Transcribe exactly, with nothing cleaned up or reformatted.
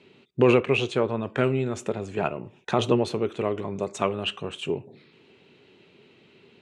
Boże, proszę Cię o to, napełnij nas teraz wiarą. Każdą osobę, która ogląda cały nasz Kościół.